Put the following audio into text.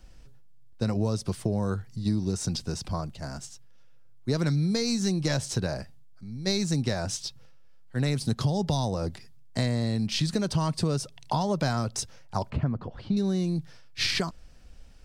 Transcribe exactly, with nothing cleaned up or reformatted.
than it was before you listened to this podcast. We have an amazing guest today. Amazing guest. Her name's Nicole Bollig, and she's going to talk to us all about alchemical healing, sh-